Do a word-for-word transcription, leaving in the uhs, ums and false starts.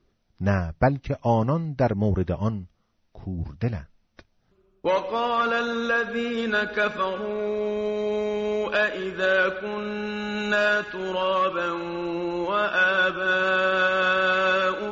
نه بلکه آنان در مورد آن کوردلند. وقال الذين كفروا أئذا كنا ترابا وآباؤنا